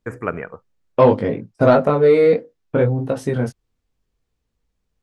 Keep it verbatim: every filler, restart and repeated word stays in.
es planeado. Ok, trata de preguntas y respuestas.